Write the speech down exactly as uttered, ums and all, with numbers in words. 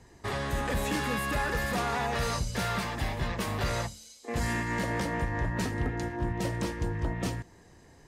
If you can stand the fight.